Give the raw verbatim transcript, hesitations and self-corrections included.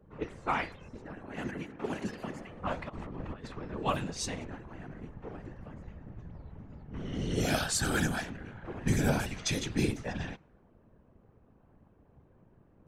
It's science. I'm going to need what is defined state. I come from a place where they're one and the same. Yeah, so anyway, you can, uh, you can change your beat and then